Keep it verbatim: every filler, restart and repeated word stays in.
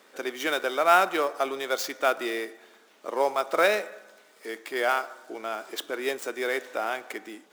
televisione e della radio all'Università di Roma tre, eh, che ha una esperienza diretta anche di